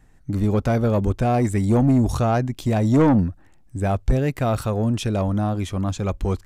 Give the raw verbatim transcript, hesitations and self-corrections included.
גבירותיי ורבותיי, זה יום מיוחד, כי היום זה הפרק האחרון של העונה הראשונה של הפודקאסט.